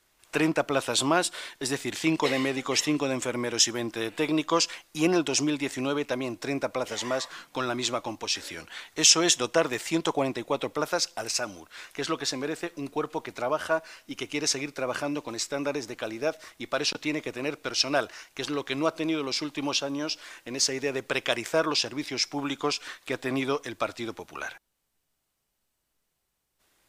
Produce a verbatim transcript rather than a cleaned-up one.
treinta plazas más, es decir, cinco de médicos, cinco de enfermeros y veinte de técnicos, y en el dos mil diecinueve también treinta plazas más con la misma composición. Eso es dotar de ciento cuarenta y cuatro plazas al SAMUR, que es lo que se merece un cuerpo que trabaja y que quiere seguir trabajando con estándares de calidad, y para eso tiene que tener personal, que es lo que no ha tenido en los últimos años en esa idea de precarizar los servicios públicos que ha tenido el Partido Popular.